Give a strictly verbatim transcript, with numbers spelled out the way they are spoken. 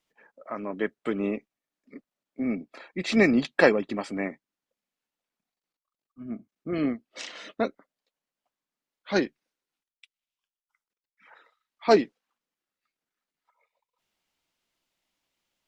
あの、別府に。うん。一年に一回は行きますね。うん。うん。な、はい。はい。